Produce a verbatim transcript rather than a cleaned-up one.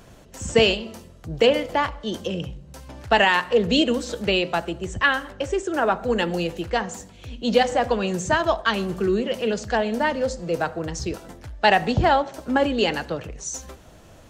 C, delta y E. Para el virus de hepatitis A existe una vacuna muy eficaz y ya se ha comenzado a incluir en los calendarios de vacunación. Para B Health, Mariliana Torres.